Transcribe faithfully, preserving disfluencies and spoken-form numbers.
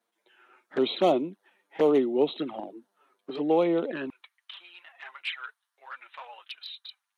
Her son, Harry Wolstenholme, was a lawyer and keen amateur ornithologist.